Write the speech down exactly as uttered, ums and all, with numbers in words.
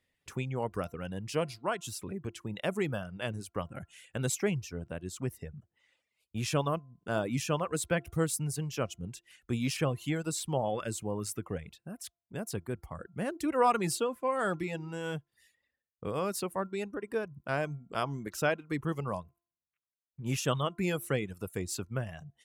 between your brethren, and judge righteously between every man and his brother, and the stranger that is with him. Ye shall not uh, ye shall not respect persons in judgment, but ye shall hear the small as well as the great. That's that's a good part. Man, Deuteronomy so far being uh, oh, it's so far being pretty good. I'm I'm excited to be proven wrong. Ye shall not be afraid of the face of man,